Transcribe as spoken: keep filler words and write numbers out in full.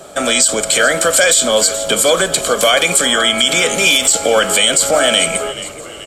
Families with caring professionals devoted to providing for your immediate needs or advanced planning.